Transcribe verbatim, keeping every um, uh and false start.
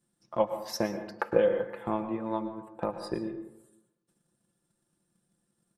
of Saint Clair County along with Pell City.